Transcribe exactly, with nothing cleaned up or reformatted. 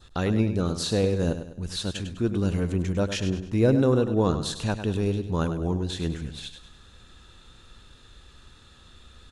I need not say that, with such a good letter of introduction, the unknown at once captivated my warmest interest.